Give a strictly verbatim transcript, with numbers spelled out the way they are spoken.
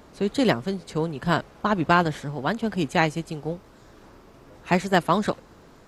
所以这两分球你看八比八的时候，完全可以加一些进攻，还是在防守。